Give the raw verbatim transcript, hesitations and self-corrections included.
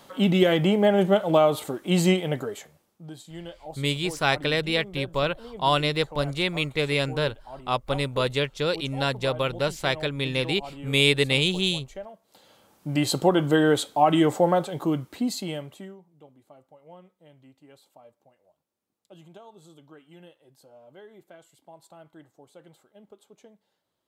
E D I D management allows for easy integration. मिगी साइकलै दी हट्टी पर औने दे पंजें मिंटें दे अंदर अपने बजट च इन्ना जबरदस्त साइकल मिलने दी मेद नेईं ही। The supported various audio formats include P C M two, Dolby five point one, and D T S five point one. As you can tell, this is a great unit. It's a very fast response time, three to four seconds for input switching.